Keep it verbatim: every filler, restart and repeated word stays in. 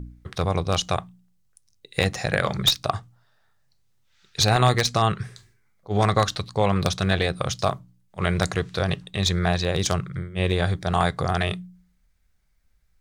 kryptovaluutasta Ethereumista. Ja sehän oikeastaan, kun vuonna kaksituhattakolmetoista neljätoista oli niitä kryptojen ensimmäisiä ison mediahypen aikoja, niin